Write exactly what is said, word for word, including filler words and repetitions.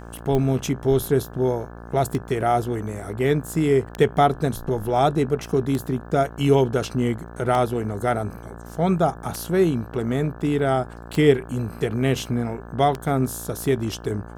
s pomoći posredstvo vlastite razvojne agencije te partnerstvo vlade Brčkog distrikta i ovdašnjeg razvojnog garantnog fonda, a sve implementira Care International Balkans sa sjedištem